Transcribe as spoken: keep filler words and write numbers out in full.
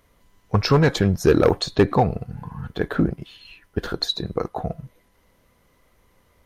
Und schon ertönt sehr laut der Gong. Der König betritt den Balkon.